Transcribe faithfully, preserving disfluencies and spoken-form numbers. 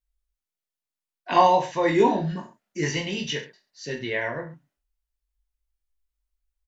Al-Fayoum is in Egypt, said the Arab.